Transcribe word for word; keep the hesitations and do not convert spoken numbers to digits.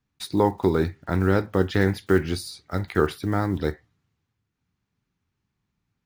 locally and read by James Bridges and Kirsty Manley.